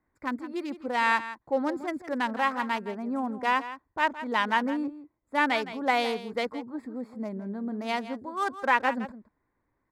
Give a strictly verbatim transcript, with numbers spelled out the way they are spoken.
राजखान्थिगिरिफोरा common sense गोनां राहा नागिरनायनि अनगा पार्टी लानानै जानाय गुलाय गुजायखौ गोसो होसिननाय नुनो मोननाया जोबोद रागा जोंथाव।